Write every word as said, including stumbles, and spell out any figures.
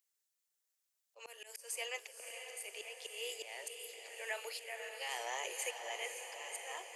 Como lo socialmente correcto sería que ella fuera una mujer abogada y se quedara en su casa